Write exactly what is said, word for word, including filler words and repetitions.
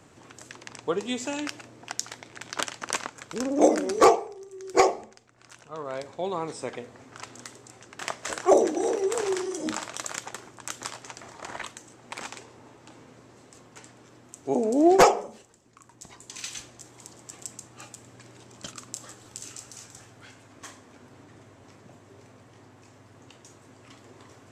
What did you say? Alright, hold on a second. Ooh.